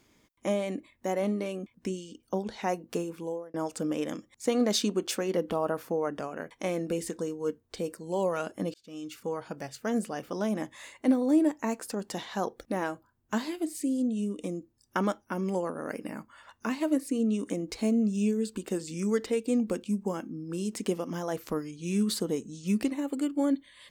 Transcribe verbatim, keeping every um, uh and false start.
And that ending, the old hag gave Laura an ultimatum, saying that she would trade a daughter for a daughter and basically would take Laura in exchange for her best friend's life, Elena. And Elena asked her to help. Now, I haven't seen you in, I'm a, I'm Laura right now. I haven't seen you in ten years because you were taken, but you want me to give up my life for you so that you can have a good one?